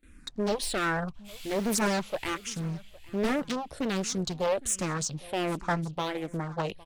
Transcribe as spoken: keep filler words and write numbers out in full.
No sorrow, no desire for action, no inclination to go upstairs and fall upon the body of my wife.